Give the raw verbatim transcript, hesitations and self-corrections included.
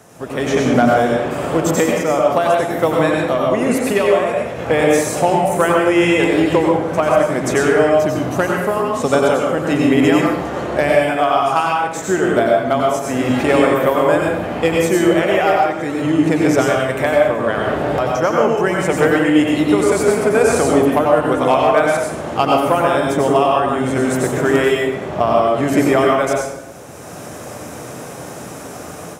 Fabrication method, which takes a plastic filament. Uh, we use P L A. It's home-friendly and eco-plastic material to print from, so that's our printing medium. And a hot extruder that melts the P L A filament into any object that you can design in a C A D program. Uh, Dremel brings a very unique ecosystem to this, so we've partnered with Autodesk on the front end to allow our users to create uh, using the Autodesk